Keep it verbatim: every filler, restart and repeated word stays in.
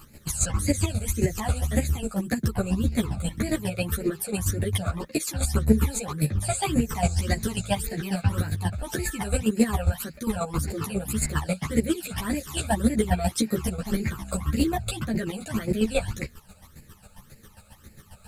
Se sei il destinatario, resta in contatto con il mittente per avere informazioni sul reclamo e sulla sua conclusione. Se sei mittente e la tua richiesta viene approvata, potresti dover inviare una fattura o uno scontrino fiscale per verificare il valore della merce contenuta nel pacco prima che il pagamento venga inviato.